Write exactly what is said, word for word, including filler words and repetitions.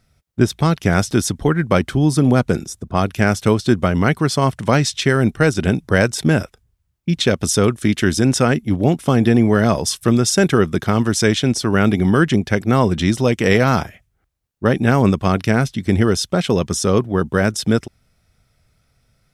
This podcast is supported by Tools and Weapons, the podcast hosted by Microsoft Vice Chair and President Brad Smith. Each episode features insight you won't find anywhere else from the center of the conversation surrounding emerging technologies like A I. Right now on the podcast, you can hear a special episode where Brad Smith